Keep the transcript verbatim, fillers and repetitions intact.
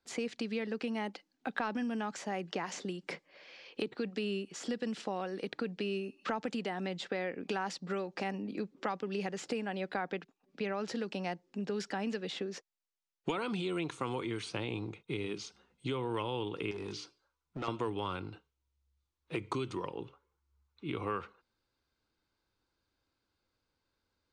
safety, we are looking at a carbon monoxide gas leak. It could be slip and fall. It could be property damage where glass broke and you probably had a stain on your carpet. We are also looking at those kinds of issues. What I'm hearing from what you're saying is your role is, number one, a good role. You're